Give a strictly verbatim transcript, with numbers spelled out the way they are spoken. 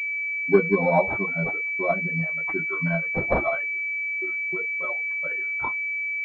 Whitwell also has a thriving amateur dramatic society, the Whitwell Players.